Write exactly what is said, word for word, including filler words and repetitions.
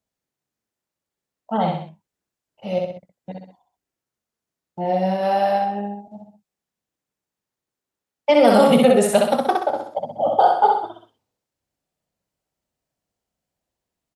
はい。へえ。へえ。変なのを見るんですか？